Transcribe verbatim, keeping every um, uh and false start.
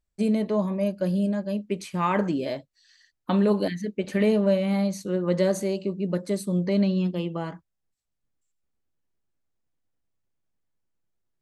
जी ने तो हमें कहीं ना कहीं पिछाड़ दिया है। हम लोग ऐसे पिछड़े हुए हैं इस वजह से, क्योंकि बच्चे सुनते नहीं हैं कई बार।